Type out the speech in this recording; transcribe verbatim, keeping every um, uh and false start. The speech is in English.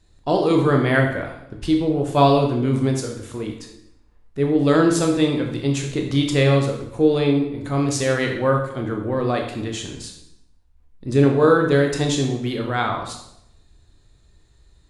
All over America, the people will follow the movements of the fleet. They will learn something of the intricate details of the coaling and commissariat work under warlike conditions. And in a word, their attention will be aroused.